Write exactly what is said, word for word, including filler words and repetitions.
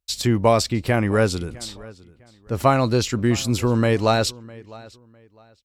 to Bosque County residents. The final distributions were made last